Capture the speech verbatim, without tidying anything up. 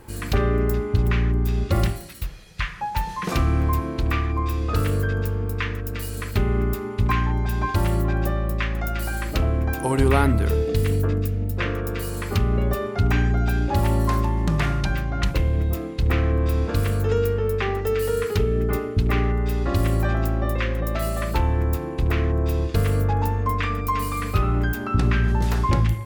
Audiolandr.